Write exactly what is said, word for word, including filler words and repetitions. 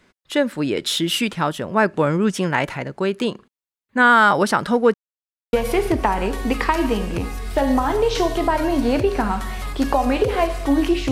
政府也持续调整外国人入境来台的规定。那我想透过जैसे सितारे दिखाई देंगे। सलमान ने शो के बारे में ये भी कहा कि कॉमेडी हाई स्कूल की